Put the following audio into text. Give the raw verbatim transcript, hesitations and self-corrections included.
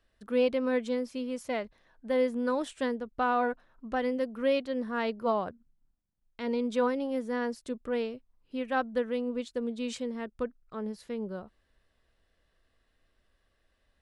Great emergency, he said. There is no strength or power but in the great and high God. And in joining his hands to pray, he rubbed the ring which the magician had put on his finger.